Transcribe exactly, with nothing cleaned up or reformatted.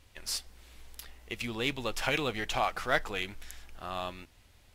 If you label the title of your talk correctly, um,